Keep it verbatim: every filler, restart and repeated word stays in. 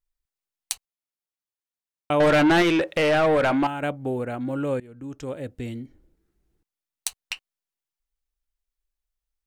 Aora Nile e aora ma rabora moloyo duto e piny.